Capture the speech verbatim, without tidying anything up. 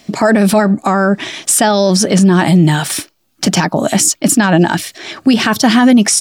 part of our ourselves is not enough to tackle this. It's not enough. We have to have an